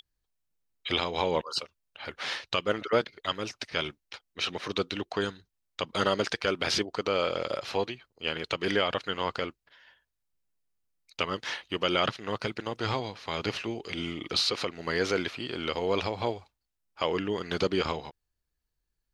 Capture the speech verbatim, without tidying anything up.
الهوهوة مثلا. حلو. طب انا دلوقتي عملت كلب، مش المفروض اديله قيم؟ طب انا عملت كلب هسيبه كده فاضي يعني؟ طب ايه اللي يعرفني ان هو كلب؟ تمام. يبقى اللي يعرفني ان هو كلب ان هو بيهوهو، فهضيف له ال- الصفة المميزة اللي فيه اللي هو الهوهوة. هقول له ان ده بيهوهو.